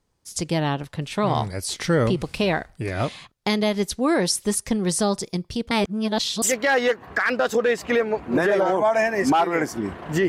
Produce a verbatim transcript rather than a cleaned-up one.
to get out of control. Mm, that's true. People care. Yeah. And at its worst, this can result in people.